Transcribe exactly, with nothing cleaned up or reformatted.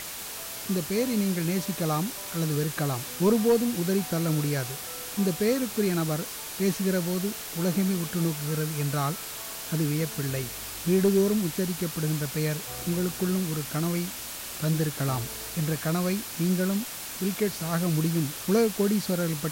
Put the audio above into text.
இந்த பெயரை நீங்கள் நேசிக்கலாம் அல்லது வெறுக்கலாம், ஒருபோதும் உதறி தள்ள முடியாது. இந்த பெயருக்குரிய நபர் பேசுகிற போது உலகமே உற்று நோக்குகிறது என்றால் அது வியப்பில்லை. வீடுதோறும் உச்சரிக்கப்படுகின்ற பெயர் உங்களுக்குள்ளும் ஒரு கனவை தந்திருக்கலாம். என்ற கனவை நீங்களும் பில்கேட்ஸ் ஆக முடியும், உலக கோடீஸ்வரர்கள்